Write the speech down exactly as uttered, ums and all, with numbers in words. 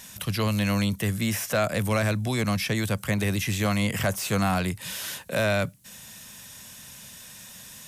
L'altro giorno in un'intervista, e volare al buio non ci aiuta a prendere decisioni razionali. Eh,